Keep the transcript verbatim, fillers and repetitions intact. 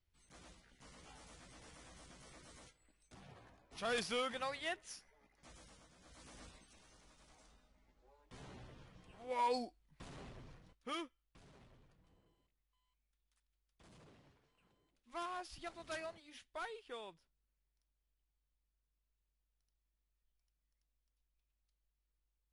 Scheiße, genau jetzt! Wow! Hä? Was? Ich hab doch da ja nicht gespeichert!